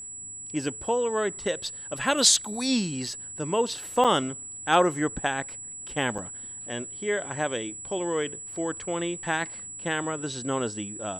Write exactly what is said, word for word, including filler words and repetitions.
These are Polaroid tips of how to squeeze the most fun out of your pack camera. And here I have a Polaroid four twenty pack camera. This is known as the uh,